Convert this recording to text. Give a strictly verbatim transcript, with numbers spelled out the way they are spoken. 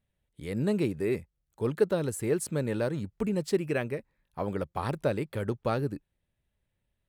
என்னங்க இது! கொல்கத்தால சேல்ஸ்மென் எல்லாரும் இப்படி நச்சரிக்கறாங்க, அவங்கள பார்த்தாலே கடுப்பாகுது.